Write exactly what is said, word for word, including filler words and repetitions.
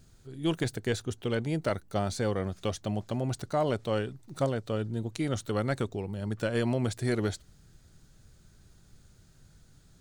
julkista keskustelua niin tarkkaan seurannut tuosta, mutta mun mielestä Kalle toi, Kalle toi niin kuin kiinnostavia näkökulmia, mitä ei ole mun mielestä hirveästi